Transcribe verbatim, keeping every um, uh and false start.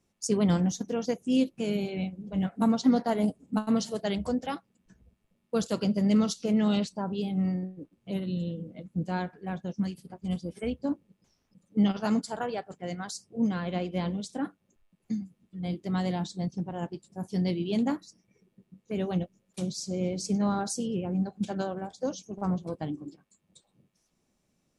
Sí, bueno, nosotros decir que bueno, vamos a votar en, vamos a votar en contra, puesto que entendemos que no está bien el, el juntar las dos modificaciones de crédito. Nos da mucha rabia porque además una era idea nuestra, en el tema de la subvención para la habilitación de viviendas, pero bueno, pues eh, siendo así, habiendo juntado las dos, pues vamos a votar en contra.